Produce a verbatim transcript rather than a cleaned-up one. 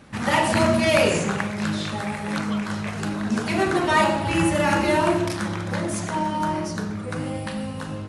That's okay. Give him the mic, please, Arabia.